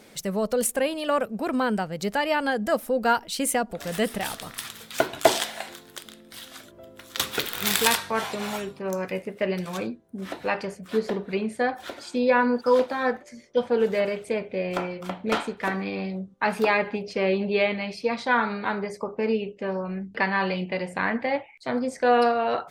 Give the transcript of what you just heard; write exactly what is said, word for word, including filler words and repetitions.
Este votul străinilor, gurmanda vegetariană dă fuga și se apucă de treabă. Îmi plac foarte mult rețetele noi, îmi place să fiu surprinsă și am căutat tot felul de rețete mexicane, asiatice, indiene și așa am, am descoperit canale interesante și am zis că